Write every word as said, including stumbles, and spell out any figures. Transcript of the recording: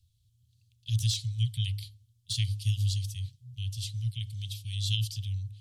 Het is gemakkelijk, zeg ik heel voorzichtig, maar het is gemakkelijk om iets voor jezelf te doen